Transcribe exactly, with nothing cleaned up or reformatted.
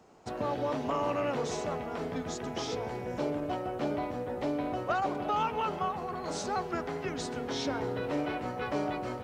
One morning and the sun refused to shine. Well, I was born one morning and the sun refused to shine.